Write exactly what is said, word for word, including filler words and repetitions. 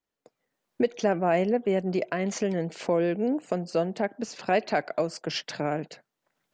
Mittlerweile werden die einzelnen Folgen von Sonntag bis Freitag ausgestrahlt.